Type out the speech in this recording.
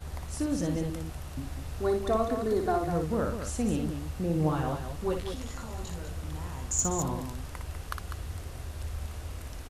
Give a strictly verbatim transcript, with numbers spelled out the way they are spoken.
Susan went doggedly about her work, singing, meanwhile, what Keith called her mad song.